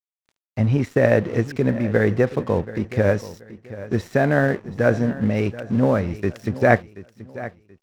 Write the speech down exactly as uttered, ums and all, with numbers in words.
And he said it's going to be very difficult because the center doesn't make noise. It's exact.